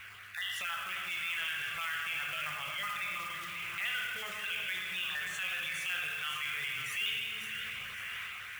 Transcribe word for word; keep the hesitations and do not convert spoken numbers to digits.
sa Quick T V na the Star team at Paramount Marketing Group, and of course to the great team at seventy-seven Number A B C.